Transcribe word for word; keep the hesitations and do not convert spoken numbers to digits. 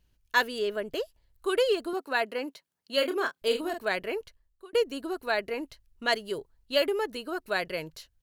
అవి ఏవంటే కుడి ఎగువ క్వాడ్రంట్, ఎడమ ఎగువ క్వాడ్రంట్, కుడి దిగువ క్వాడ్రంట్ మరియు ఎడమ దిగువ క్వాడ్రంట్.